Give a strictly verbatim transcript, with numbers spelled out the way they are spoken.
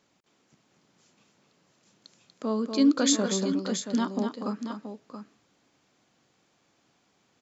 паутинка шарлотты на окко